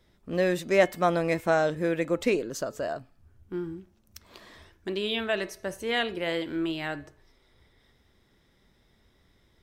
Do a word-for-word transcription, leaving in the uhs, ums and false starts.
Nu vet man ungefär hur det går till, så att säga. Mm. Men det är ju en väldigt speciell grej med